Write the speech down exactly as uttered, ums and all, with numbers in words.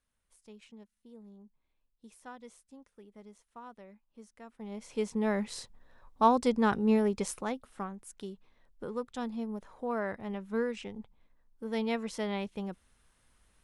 station of feeling, he saw distinctly that his father, his governess, his nurse, all did not merely dislike Vronsky, but looked on him with horror and aversion, though they never said anything about it.